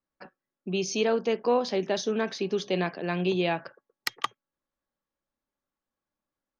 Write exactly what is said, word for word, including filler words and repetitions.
Bizirauteko zailtasunak zituztenak, langileak.